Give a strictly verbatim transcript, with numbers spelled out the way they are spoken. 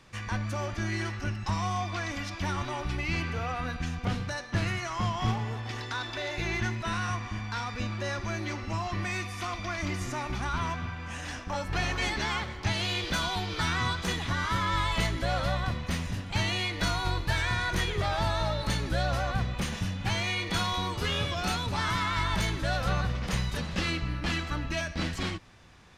I told you you could always count on me, darling. From that day on, I made a vow. I'll be there when you want me, some way, somehow. Oh, baby, now ain't no mountain high enough. Ain't no valley low enough. Ain't no river wide enough to keep me from getting to